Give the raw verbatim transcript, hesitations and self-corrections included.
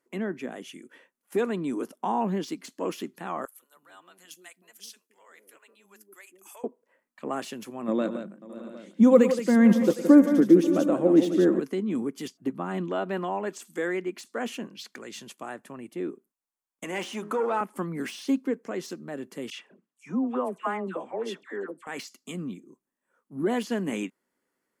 energize you, filling you with all his explosive power from the realm of his magnificent glory, filling you with great hope. Colossians one eleven. You will experience the fruit produced by the Holy Spirit within you, which is divine love in all its varied expressions. Galatians five twenty-two. And as you go out from your secret place of meditation, you will find the Holy Spirit of Christ in you, resonate